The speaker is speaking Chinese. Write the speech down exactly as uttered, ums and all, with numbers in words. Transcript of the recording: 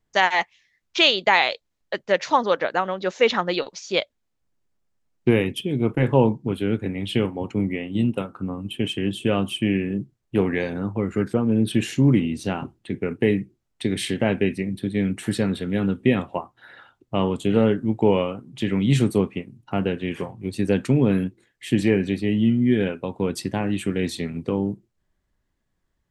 在这一代的创作者当中就非常的有限。对，这个背后，我觉得肯定是有某种原因的，可能确实需要去有人或者说专门的去梳理一下这个背这个时代背景究竟出现了什么样的变化。啊、我觉得如果这种艺术作品，它的这种，尤其在中文世界的这些音乐，包括其他的艺术类型，都